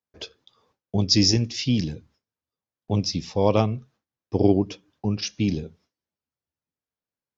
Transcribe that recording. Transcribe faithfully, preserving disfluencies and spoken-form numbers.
Und sie sind viele, und sie fordern Brot und Spiele.